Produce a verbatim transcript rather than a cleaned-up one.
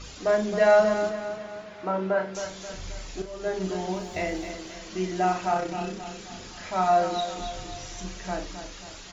Mandal Mamat, Roland Noor and Bilahari Kausikan.